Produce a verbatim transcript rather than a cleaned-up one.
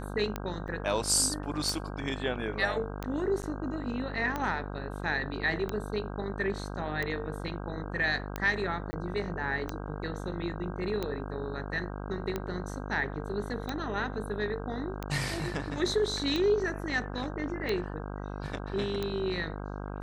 você encontra... É o puro suco do Rio de Janeiro. É o puro suco do Rio, é a Lapa, sabe? Ali você encontra história, você encontra carioca de verdade, porque eu sou meio do interior, então eu até não tenho tanto sotaque. Se você for na Lapa, você vai ver como puxa o X, assim, a torta e a direita. E...